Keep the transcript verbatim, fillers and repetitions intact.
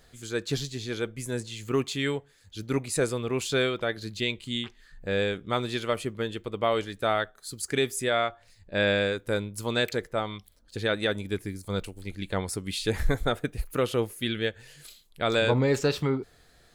że cieszycie się, że biznes dziś wrócił, że drugi sezon ruszył, także dzięki. Mam nadzieję, że wam się będzie podobało, jeżeli tak, subskrypcja, ten dzwoneczek tam, chociaż ja, ja nigdy tych dzwoneczków nie klikam osobiście, nawet jak proszę w filmie, ale... Bo my jesteśmy